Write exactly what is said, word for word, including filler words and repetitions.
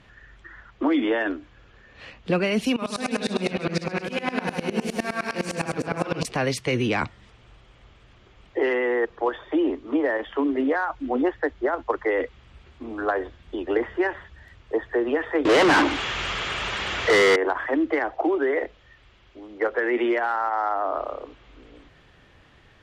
Muy bien. Lo que decimos hoy, los miércoles cualquiera, la cereza es la protagonista de este día. Eh, pues sí, mira, es un día muy especial porque las iglesias este día se llenan. Eh, la gente acude, yo te diría